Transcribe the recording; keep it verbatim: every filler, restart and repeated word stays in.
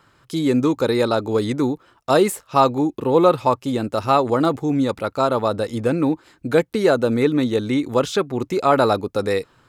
ಹಾಕಿ ಎಂದೂ ಕರೆಯಲಾಗುವ ಇದು, ಐಸ್ ಹಾಗೂ ರೋಲರ್ ಹಾಕಿಯಂತಹ ಒಣಭೂಮಿಯ ಪ್ರಕಾರವಾದ ಇದನ್ನು ಗಟ್ಟಿಯಾದ ಮೇಲ್ಮೈಯಲ್ಲಿ ವರ್ಷಪೂರ್ತಿ ಆಡಲಾಗುತ್ತದೆ.